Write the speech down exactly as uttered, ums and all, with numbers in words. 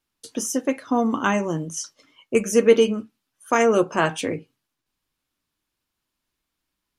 Pacific home islands, exhibiting phylopatry.